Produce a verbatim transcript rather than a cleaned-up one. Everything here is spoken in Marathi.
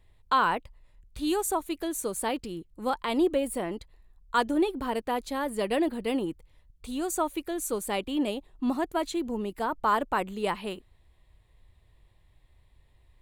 आठ थिऑसॉफिकल सोसायटी व ॲनी बेझंट, आधुनिक भारताच्या जडणघडणीत थिऑसॉफिकल सोसायटीने महत्त्वाची भूमिका पार पाडली आहे.